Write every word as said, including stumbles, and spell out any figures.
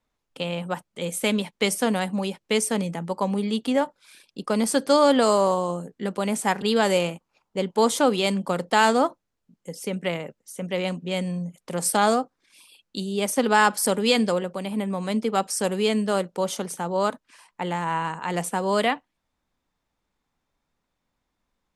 que es, bast- es semi espeso, no es muy espeso ni tampoco muy líquido, y con eso todo lo, lo pones arriba de, del pollo bien cortado, eh, siempre, siempre bien, bien trozado, y eso lo va absorbiendo, vos lo pones en el momento y va absorbiendo el pollo el sabor a la, a la sabora.